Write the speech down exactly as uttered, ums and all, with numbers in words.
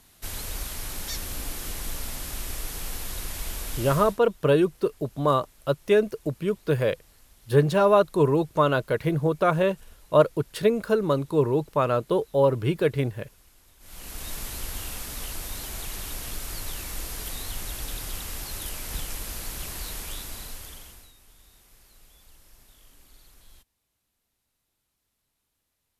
यहाँ पर प्रयुक्त उपमा अत्यंत उपयुक्त है, झंझावात को रोक पाना कठिन होता है और उच्छृंखल मन को रोक पाना तो और भी कठिन है।